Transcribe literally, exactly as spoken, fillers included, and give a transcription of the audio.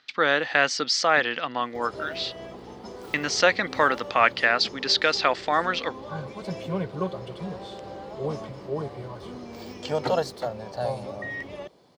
spread has subsided among workers. In the second part of the podcast, we discuss how farmers are... 어제 비원이 별로도 안 좋던데. 오후에 비, 오후에 비해가지고. 기온 떨어졌잖아요, 다행히.